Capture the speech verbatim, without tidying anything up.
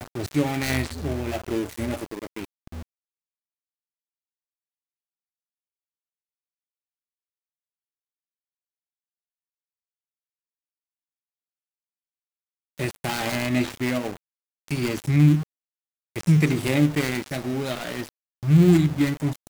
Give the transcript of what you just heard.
actuaciones o la producción de la fotografía. Está en H B O y es, es inteligente, es aguda, es muy bien construida.